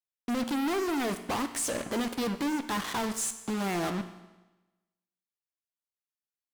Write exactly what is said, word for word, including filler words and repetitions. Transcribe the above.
making no more of Boxer than if he had been a house lamb.